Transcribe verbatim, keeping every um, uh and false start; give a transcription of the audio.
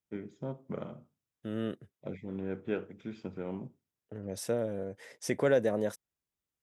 C'est ça, bah, Mmh. la journée à pied avec lui, sincèrement. Bah, ça, heu, c'est quoi la dernière